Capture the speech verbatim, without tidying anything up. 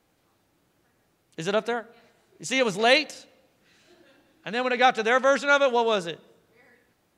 Is it up there? You see, it was late. And then when it got to their version of it, what was it?